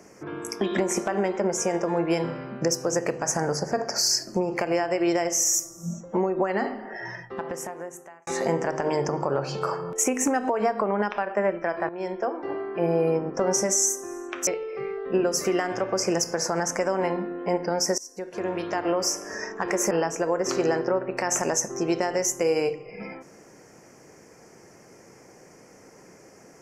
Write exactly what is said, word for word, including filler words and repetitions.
Y principalmente me siento muy bien después de que pasan los efectos. Mi calidad de vida es muy buena a pesar de estar en tratamiento oncológico. S I X me apoya con una parte del tratamiento, eh, entonces eh, los filántropos y las personas que donen, entonces yo quiero invitarlos a que se las labores filantrópicas, a las actividades de